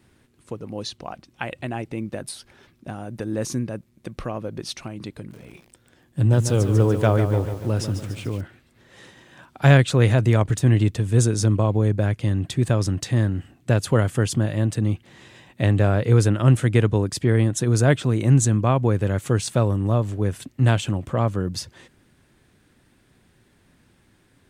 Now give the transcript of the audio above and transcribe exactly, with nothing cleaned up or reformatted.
for the most part. I, and I think that's uh, the lesson that the proverb is trying to convey. And that's, and that's a, a really valuable, valuable lesson, lesson for sure. I actually had the opportunity to visit Zimbabwe back in two thousand ten. That's where I first met Anthony. And uh, it was an unforgettable experience. It was actually in Zimbabwe that I first fell in love with national proverbs.